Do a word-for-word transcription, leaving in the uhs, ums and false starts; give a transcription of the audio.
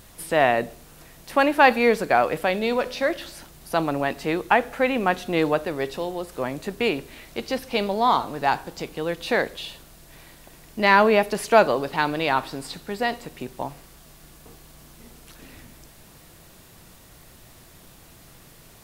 said, twenty-five years ago, if I knew what church someone went to, I pretty much knew what the ritual was going to be. It just came along with that particular church. Now we have to struggle with how many options to present to people.